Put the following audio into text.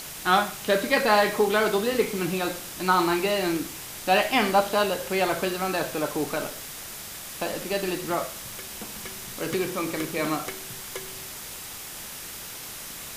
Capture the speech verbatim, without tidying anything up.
Ja, jag tycker att det här är coolare och då blir det liksom en helt en annan grej. Än, det här är enda stället på hela skivan där jag spelar korskälla. Jag tycker att det är lite bra. Och jag tycker det funkar med temat.